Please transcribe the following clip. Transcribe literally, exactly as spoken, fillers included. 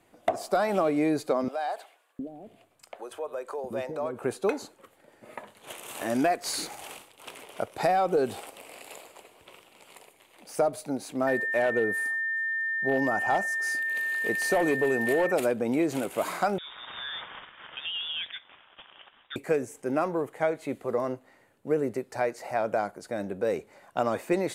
The stain I used on that was what they call Van Dyke crystals, and that's a powdered substance made out of walnut husks. It's soluble in water. They've been using it for hundreds because the number of coats you put on really dictates how dark it's going to be. And I finished